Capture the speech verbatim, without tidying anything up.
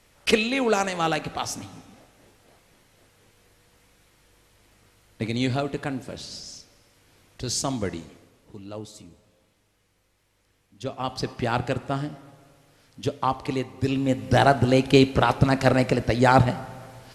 खिल्ली उड़ाने वाला के पास नहीं, लेकिन you have to confess to somebody who loves you, जो आपसे प्यार करता है, जो आपके लिए दिल में दर्द लेके प्रार्थना करने के लिए तैयार है,